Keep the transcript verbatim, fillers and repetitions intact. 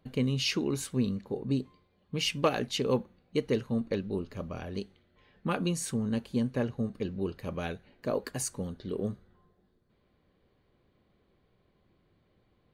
kenin shuls winko bi mish balche ob yetel hump el bul kabali ma bin sunak yantal hump el bul kabal ka ok askont luum